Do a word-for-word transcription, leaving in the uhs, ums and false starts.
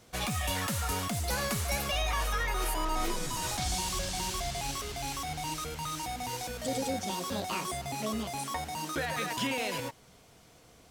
D J K S Remix. Back again.